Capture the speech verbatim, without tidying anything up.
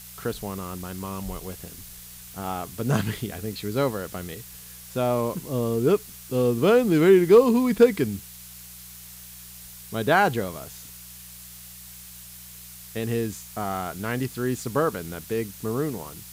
Chris went on, my mom went with him. Uh, but not me. I think she was over it by me. So, uh, yep, uh, finally ready to go. Who we taking? My dad drove us in his uh, ninety-three Suburban, that big maroon one.